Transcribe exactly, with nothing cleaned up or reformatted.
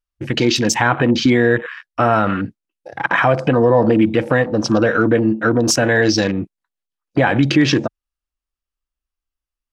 gentrification has happened here, um, how it's been a little maybe different than some other urban urban centers. And yeah, I'd be curious your thoughts.